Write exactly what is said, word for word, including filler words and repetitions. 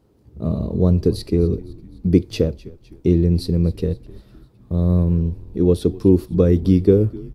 uh, Wanted Scale, Big Chat, Alien Cinema Cat. Um, it was approved by Giga